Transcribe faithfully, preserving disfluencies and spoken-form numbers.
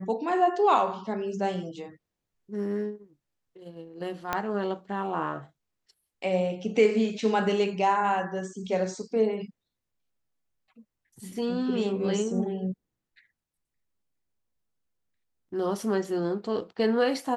um pouco mais atual que Caminhos da Índia. Hum, é, levaram ela pra lá. É, que teve, tinha uma delegada, assim, que era super Sim, eu incrível, lembro. assim. Nossa, mas eu não tô. Porque não é Estados